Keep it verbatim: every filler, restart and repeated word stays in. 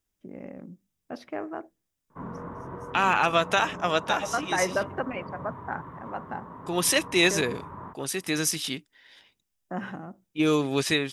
Que é... Acho que é Avatar. Não sei se é Ah, Avatar. Avatar? Avatar? Sim, Avatar, assisti. exatamente, Avatar. É Avatar. Com certeza. Eu... Com certeza assisti. Aham. E eu, você